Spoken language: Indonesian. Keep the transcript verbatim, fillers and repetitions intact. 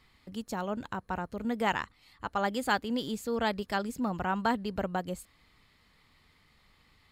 bagi calon aparatur negara. Apalagi saat ini isu radikalisme merambah di berbagai